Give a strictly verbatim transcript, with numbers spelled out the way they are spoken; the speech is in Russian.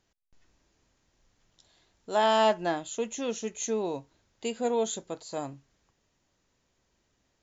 ладно шучу шучу ты хороший пацан